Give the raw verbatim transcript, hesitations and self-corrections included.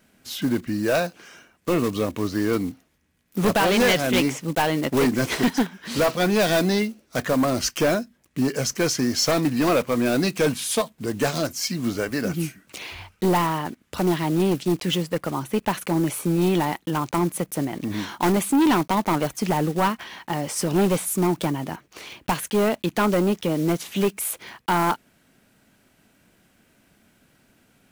dessus depuis hier. Moi, je vais vous en poser une. Vous la parlez de Netflix. Année, vous parlez de Netflix. Oui, Netflix. La première année, elle commence quand? Puis est-ce que c'est cent millions la première année? Quelle sorte de garantie vous avez là-dessus? Mm-hmm. La première année vient tout juste de commencer parce qu'on a signé la, l'entente cette semaine. Mm-hmm. On a signé l'entente en vertu de la loi euh, sur l'investissement au Canada. Parce que, étant donné que Netflix a